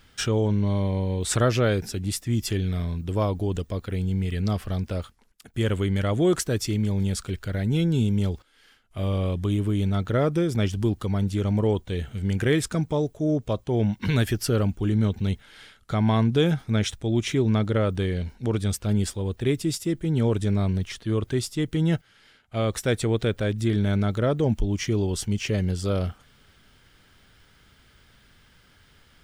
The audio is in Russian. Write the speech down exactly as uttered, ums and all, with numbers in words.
Он э, сражается действительно два года, по крайней мере, на фронтах Первой мировой. Кстати, имел несколько ранений, имел э, боевые награды. Значит, был командиром роты в Мигрельском полку, потом офицером пулеметной команды. Значит, получил награды орден Станислава третьей степени, орден Анны четвертой степени. Э, кстати, вот эта отдельная награда, он получил его с мечами за...